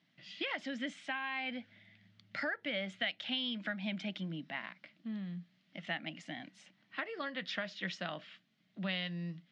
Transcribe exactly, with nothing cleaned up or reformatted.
Yeah, so it was this side purpose that came from him taking me back, mm. if that makes sense. How do you learn to trust yourself when